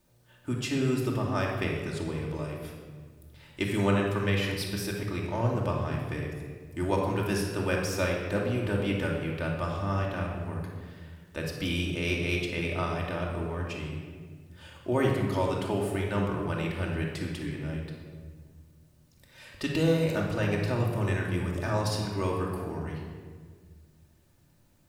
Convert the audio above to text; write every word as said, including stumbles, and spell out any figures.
who choose the Baha'i Faith as a way of life. If you want information specifically on the Baha'i Faith, you're welcome to visit the website w w w dot baha'i dot org. That's B A H A I dot O R G. Or you can call the toll-free number one eight hundred two two unite. Today, I'm playing a telephone interview with Alison Grover Corey.